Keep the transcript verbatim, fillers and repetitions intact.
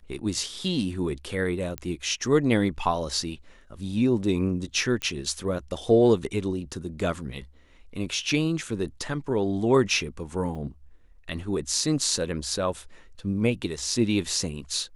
It was he who had carried out the extraordinary policy of yielding the churches throughout the whole of Italy to the government in exchange for the temporal lordship of Rome, and who had since set himself to make it a city of saints.